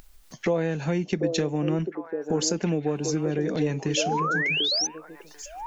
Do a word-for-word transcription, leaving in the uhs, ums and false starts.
راه‌حل‌هایی که به جوانان فرصت مبارزه برای آیندهشان را داده است.